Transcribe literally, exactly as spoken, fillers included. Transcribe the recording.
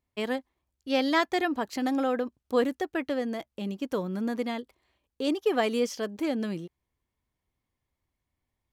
വയറ് എല്ലാത്തരം ഭക്ഷണങ്ങളോടും പൊരുത്തപ്പെട്ടുവെന്ന് എനിക്ക് തോന്നുന്നതിനാൽ എനിക്ക് വലിയ ശ്രദ്ധയൊന്നുമില്ല.